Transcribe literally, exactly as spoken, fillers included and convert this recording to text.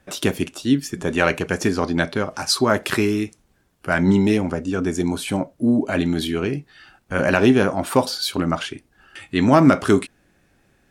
pratique affective, c'est-à-dire la capacité des ordinateurs à soit à créer, à mimer, on va dire, des émotions ou à les mesurer, euh, elle arrive en force sur le marché. Et moi, ma préoccupation,